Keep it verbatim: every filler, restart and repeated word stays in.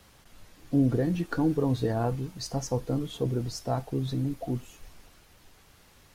Um grande cão bronzeado está saltando sobre obstáculos em um curso.